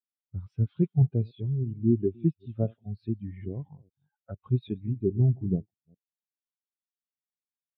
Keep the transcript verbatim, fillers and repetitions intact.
Par sa fréquentation, il est le festival français du genre, après celui de l'Angoulême.